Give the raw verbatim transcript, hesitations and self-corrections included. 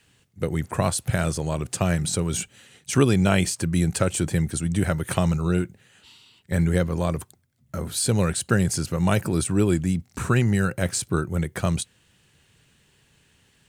but we've crossed paths a lot of times. So it was, it's really nice to be in touch with him because we do have a common root and we have a lot of, of similar experiences. But Michael is really the premier expert when it comes